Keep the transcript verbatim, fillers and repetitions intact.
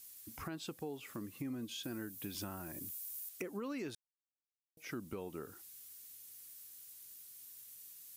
Principles from Human-Centered Design. It really is a culture builder.